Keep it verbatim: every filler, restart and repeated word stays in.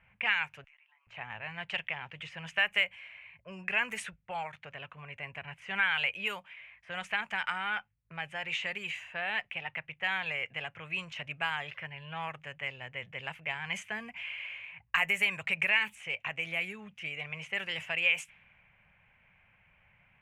cercato di rilanciare, hanno cercato, ci sono state un grande supporto della comunità internazionale. Io sono stata a Mazar-i Sharif, che è la capitale della provincia di Balkh nel nord del, del, dell'Afghanistan, ad esempio, che grazie a degli aiuti del Ministero degli Affari Esteri